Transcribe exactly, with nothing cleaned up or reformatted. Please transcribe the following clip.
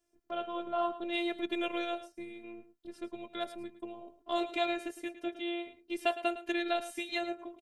para todos lados con ella, porque tiene ruedas y eso como que la hace muy cómodo. Aunque a veces siento que quizás está entre la silla del